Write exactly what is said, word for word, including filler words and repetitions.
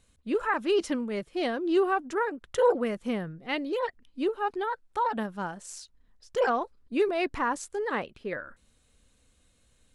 You have eaten with him, you have drunk too with him, and yet you have not thought of us. Still, you may pass the night here."